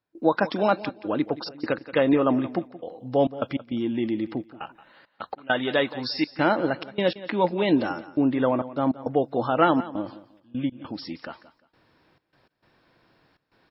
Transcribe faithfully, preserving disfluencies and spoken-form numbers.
Wakati watu walipokusanyika katika eneo la mlipuko, bomba la pipi lililipuka. Hakuna aliyedai kuhusika, lakini inashukiwa huenda kundi la wanamgambo wa Boko Haram lilihusika.